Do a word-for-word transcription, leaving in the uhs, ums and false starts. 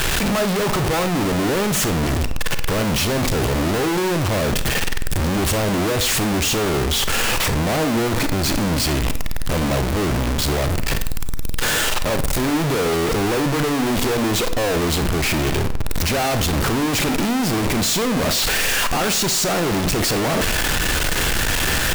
Take my yoke upon you and learn from me, for I am gentle and lowly in heart, and you will find rest for your souls. For my yoke is easy, and my burden is light. A three-day Labor Day weekend is always appreciated. Jobs and careers can easily consume us. Our society takes a lot of...